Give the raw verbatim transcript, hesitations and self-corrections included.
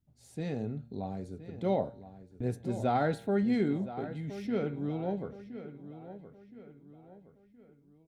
Sin lies at the door. This desires for you, but you should rule over.